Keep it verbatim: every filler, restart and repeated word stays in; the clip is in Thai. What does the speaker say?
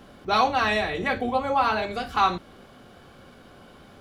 แล้วไงอ่ะไอ้เหี้ยกูก็ไม่ว่าอะไรมึงสักคำ